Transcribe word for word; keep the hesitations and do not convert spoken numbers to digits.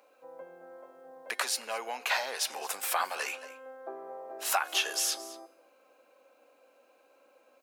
Because no one cares more than family. Thatchers.